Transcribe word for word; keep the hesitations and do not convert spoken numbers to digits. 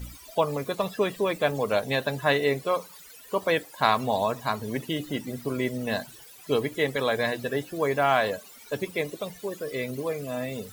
คนมันก็ต้องช่วยช่วยกันหมดอ่ะเนี่ยทางไทยเองก็ก็ไปถามหมอถามถึงวิธีฉีดอินซูลินเนี่ยเกิดพี่เกณฑ์เป็นอะไรนะจะได้ช่วยได้อ่ะแต่พี่เกณฑ์ก็ต้องช่วยตัวเองด้วยไง